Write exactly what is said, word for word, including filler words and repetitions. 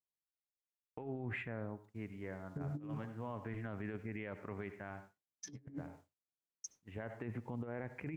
Poxa, eu queria andar. Pelo menos uma vez na vida eu queria aproveitar e andar. Já teve quando eu era